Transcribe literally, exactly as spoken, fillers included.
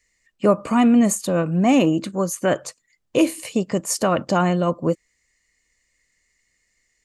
your Prime Minister made was that if he could start dialogue with